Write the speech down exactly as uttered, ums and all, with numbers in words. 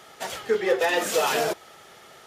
Could be a bad sign.